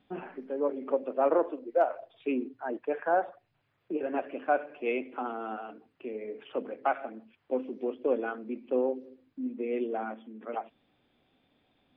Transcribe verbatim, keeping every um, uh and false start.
Pero y con total rotundidad, sí, hay quejas y además quejas que, uh, que sobrepasan, por supuesto, el ámbito de las relaciones